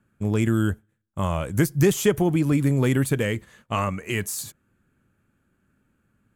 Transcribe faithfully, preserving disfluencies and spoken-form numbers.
later. Uh, this this ship will be leaving later today. Um, it's